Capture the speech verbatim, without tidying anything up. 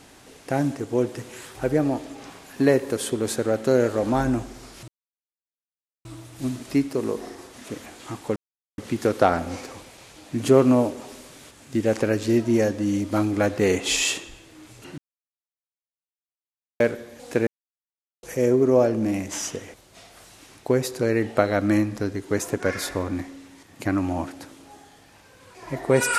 Tante volte abbiamo letto sull'Osservatore Romano un titolo che ha colpito tanto, il giorno della tragedia di Bangladesh. Per tre euro al mese, questo era il pagamento di queste persone che hanno morto. E questo